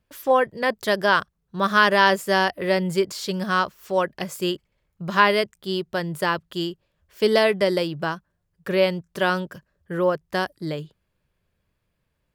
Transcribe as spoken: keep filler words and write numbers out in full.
Fort ꯅꯠꯇ꯭ꯔꯒ Maharaja Ranjit Singh fort ꯑꯁꯤ ꯚꯥꯔꯠꯀꯤ ꯄꯟꯖꯥꯕꯀꯤ ꯐꯤꯂꯔꯗ ꯂꯩꯕ ꯒ꯭ꯔꯦꯟ ꯇ꯭ꯔꯪꯛ ꯔꯣꯗꯇ ꯂꯩ꯫